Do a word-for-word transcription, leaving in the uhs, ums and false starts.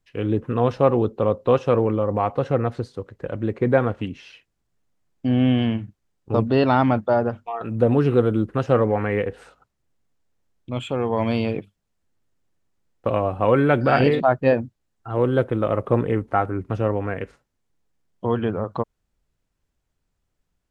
ال اتناشر وال تلتاشر وال اربعتاشر نفس السوكت، قبل كده مفيش. امم طب ايه العمل بقى ده؟ ده مش غير ال اتناشر اربعمية اف. اتناشر اربعمية. فهقول لك بقى ايه. هيدفع كام؟ هقول لك الارقام ايه بتاعت ال اتناشر اربعمية اف. قول لي الارقام.